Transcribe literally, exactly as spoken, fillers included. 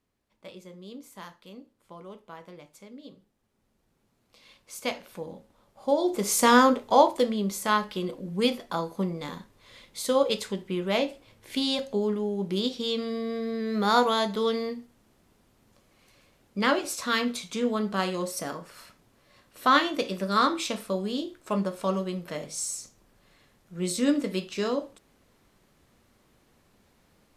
There is a mim sakin followed by the letter mim. Step four. Hold the sound of the mim sakin with a ghunna. So it would be read في قلوبهم مرض. Now it's time to do one by yourself. Find the idgham shafawi from the following verse. Resume the video.